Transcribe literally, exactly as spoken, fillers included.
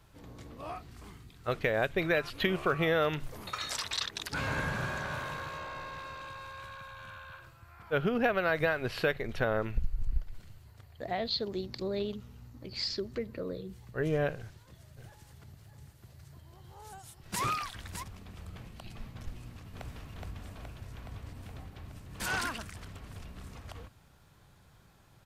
Okay, I think that's two for him. So who haven't I gotten the second time? Actually delayed. Like super delayed. Where you at?